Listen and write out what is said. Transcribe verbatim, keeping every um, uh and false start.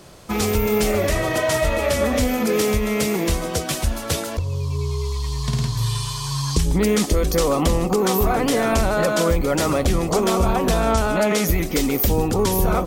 Mimi mtoto wa Mungu, yapo wengi wana majungu, na riziki ni fungu.